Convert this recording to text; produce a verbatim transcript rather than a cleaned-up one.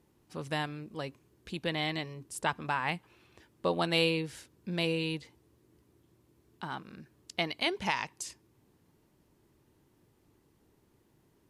of them like peeping in and stopping by. But when they've made um, an impact,